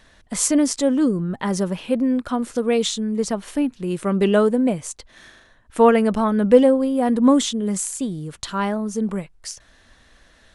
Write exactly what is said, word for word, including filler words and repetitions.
A sinister loom as of a hidden conflagration lit up faintly from below the mist, falling upon a billowy and motionless sea of tiles and bricks.